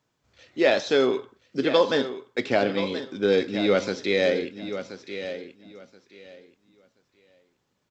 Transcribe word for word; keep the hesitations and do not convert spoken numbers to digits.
Yeah, so the yeah, Development so Academy, the, the, the U S S D A, the U S S D A, the U S S D A.